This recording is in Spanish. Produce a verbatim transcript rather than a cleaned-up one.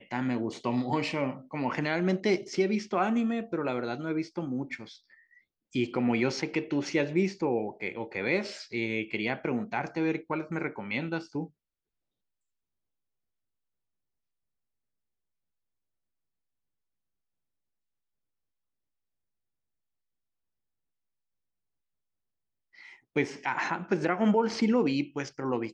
Neta, me gustó mucho. Como generalmente sí he visto anime, pero la verdad no he visto muchos. Y como yo sé que tú sí has visto o que, o que ves, eh, quería preguntarte a ver cuáles me recomiendas tú. Pues, ajá, pues Dragon Ball sí lo vi, pues, pero lo vi